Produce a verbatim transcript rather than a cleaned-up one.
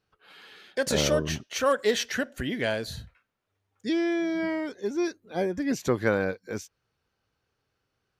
It's a um, short, short-ish trip for you guys. Yeah, is it? I think it's still kind of.